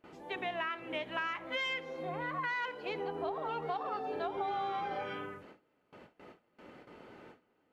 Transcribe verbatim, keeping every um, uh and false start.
To be landed like this out in the fall, fall snow.